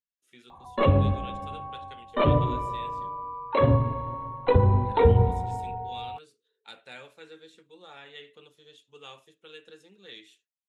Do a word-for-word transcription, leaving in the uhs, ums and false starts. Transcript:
Fiz o curso de inglês durante toda praticamente a minha adolescência. Era um curso de cinco anos até eu fazer vestibular. E aí, quando eu fiz vestibular, eu fiz para letras em inglês.